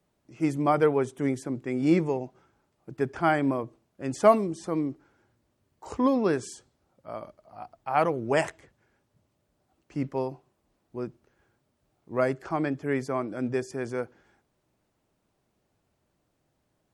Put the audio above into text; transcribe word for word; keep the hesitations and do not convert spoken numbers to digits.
his mother was doing something evil at the time of, and some some clueless, uh, out of whack people would write commentaries on, on this as a